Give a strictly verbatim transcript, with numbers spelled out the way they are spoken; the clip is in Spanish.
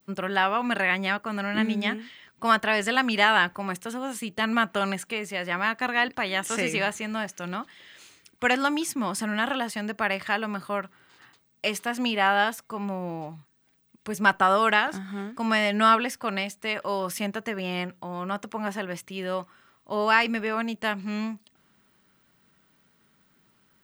controlaba o me regañaba cuando era una uh-huh. niña, como a través de la mirada, como estos ojos así tan matones que decías, ya me va a cargar el payaso sí. si sigo haciendo esto, ¿no? Pero es lo mismo, o sea, en una relación de pareja a lo mejor estas miradas como, pues, matadoras, uh-huh. como de no hables con este, o siéntate bien, o no te pongas el vestido, o ay, me veo bonita, uh-huh.